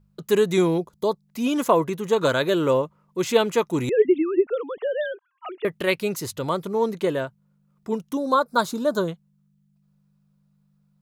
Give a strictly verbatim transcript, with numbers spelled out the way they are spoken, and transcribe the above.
पत्र दिवंक तो तीन फावटीं तुज्या घरा गेल्लो अशी आमच्या कुरियर डिलिव्हरी कर्मचाऱ्यान आमच्या ट्रॅकिंग सिस्टमांत नोंद केल्या, पूण तूं मात नाशिल्लें थंय.